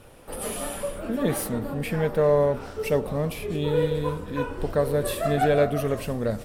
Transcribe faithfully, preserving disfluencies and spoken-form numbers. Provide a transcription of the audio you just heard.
Nic, musimy to przełknąć i, i pokazać w niedzielę dużo lepszą grę.